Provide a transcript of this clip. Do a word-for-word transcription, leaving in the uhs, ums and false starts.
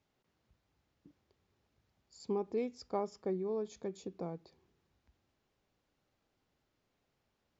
смотреть сказка елочка читать